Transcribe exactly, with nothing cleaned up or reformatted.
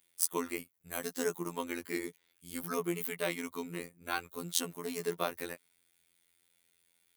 கொள்கை நடுத்தர குடும்பங்களுக்கு இவ்ளோ பெனிஃபிட் ஆகிருக்கும்னு நான் கொஞ்சம் கூட எதிர்பார்க்கல.